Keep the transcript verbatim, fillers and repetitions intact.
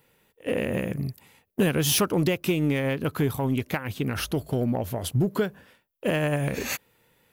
Uh, nou ja, dat is een soort ontdekking. Uh, dan kun je gewoon je kaartje naar Stockholm alvast boeken. Uh,